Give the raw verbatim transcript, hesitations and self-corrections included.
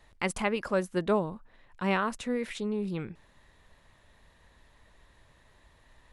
As Tabby closed the door, I asked her if she knew him.